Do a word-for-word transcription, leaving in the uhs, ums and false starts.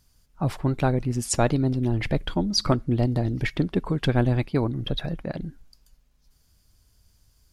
Auf Grundlage dieses zweidimensionalen Spektrums konnten Länder in bestimmte kulturelle Regionen unterteilt werden.